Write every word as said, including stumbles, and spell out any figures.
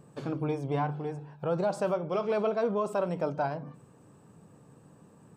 Jharkhand police, Bihar police, रोजगार सेवक, block level का भी बहुत सारा निकलता है।